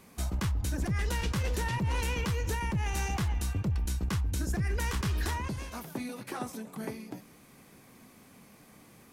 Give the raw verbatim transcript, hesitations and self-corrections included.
Constant craving.